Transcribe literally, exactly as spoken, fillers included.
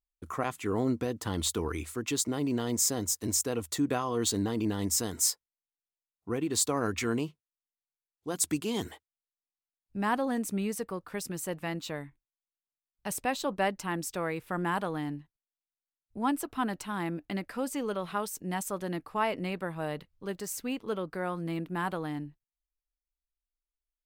Craft your own bedtime story for just ninety-nine cents instead of two dollars and ninety-nine cents. Ready to start our journey? Let's begin. Madeline's Musical Christmas Adventure. A special bedtime story for Madeline. Once upon a time, in a cozy little house nestled in a quiet neighborhood, lived a sweet little girl named Madeline.